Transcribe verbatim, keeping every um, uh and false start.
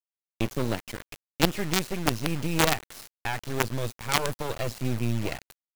It's electric. Introducing the Z D X, Acura's most powerful S U V yet.